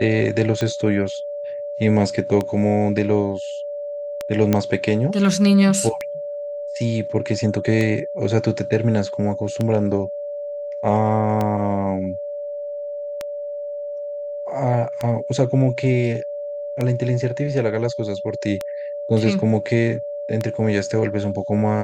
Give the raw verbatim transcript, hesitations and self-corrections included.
de, de los estudios y más que todo como de los, de los más De pequeños. los niños. Por, sí, porque siento que, o sea, tú te terminas como acostumbrando a, a- a- o sea, como que a la inteligencia artificial haga las cosas por ti. Entonces, Sí. como que, entre comillas, te vuelves un poco más